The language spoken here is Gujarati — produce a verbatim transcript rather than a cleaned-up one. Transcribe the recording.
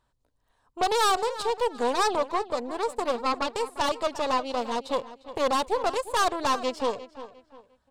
મને આનંદ છે કે ઘણા લોકો તંદુરસ્ત રહેવા માટે સાયકલ ચલાવી રહ્યા છે. તેનાથી મને સારું લાગે છે.